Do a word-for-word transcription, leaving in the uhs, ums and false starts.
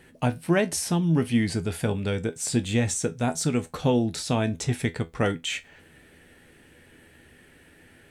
I've read some reviews of the film, though, that suggest that that sort of cold scientific approach